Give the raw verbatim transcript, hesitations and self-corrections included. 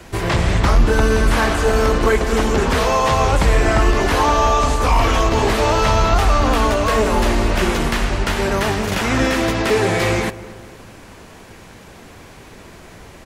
I'm the type to break through the doors, tear down the walls, start up a war. They don't get it, they don't get it, it ain't